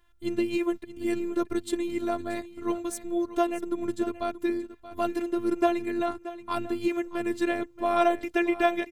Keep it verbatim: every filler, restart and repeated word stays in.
இந்த ஈவென்ட் எந்த பிரச்சனையும் இல்லாம ரொம்ப ஸ்மூத்தா நடந்து முடிஞ்சதை பார்த்து வந்திருந்த விருந்தாளிகள்லாம் அந்த ஈவென்ட் மேனேஜரை பாராட்டி தள்ளிட்டாங்க.